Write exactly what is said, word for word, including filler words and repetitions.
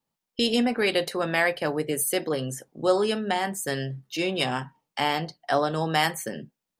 He immigrated to America with his siblings, William Manson, Junior and Eleanor Manson.